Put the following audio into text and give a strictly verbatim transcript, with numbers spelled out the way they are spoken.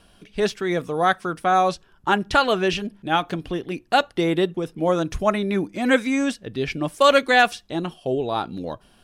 History of the Rockford Files on television, now completely updated with more than twenty new interviews, additional photographs, and a whole lot more.